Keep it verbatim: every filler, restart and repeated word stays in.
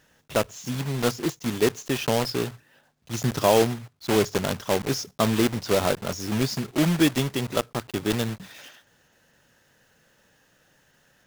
Platz sieben, das ist die letzte Chance, diesen Traum, so es denn ein Traum ist, am Leben zu erhalten. Also sie müssen unbedingt den Gladbach gewinnen.